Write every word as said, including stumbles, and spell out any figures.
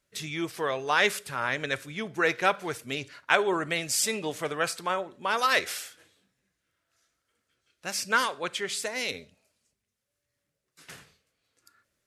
to you for a lifetime, and if you break up with me, I will remain single for the rest of my, my life. That's not what you're saying.